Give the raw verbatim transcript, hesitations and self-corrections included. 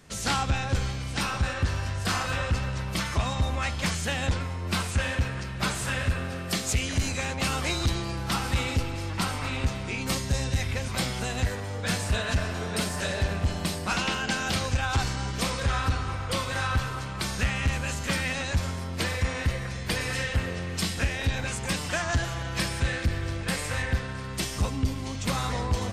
Saber, saber, saber cómo hay que hacer, hacer, hacer. Sígueme a mí, a mí, a mí, y no te dejes vencer, vencer, vencer. Para lograr, lograr, lograr, debes creer, creer, creer. Debes crecer, crecer, crecer, con mucho amor.